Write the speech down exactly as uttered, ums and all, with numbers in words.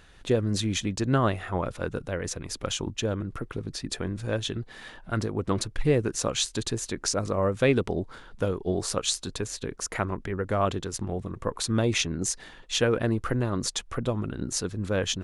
Germans usually deny, however, that there is any special German proclivity to inversion, and it would not appear that such statistics as are available, though all such statistics cannot be regarded as more than approximations, show any pronounced predominance of inversion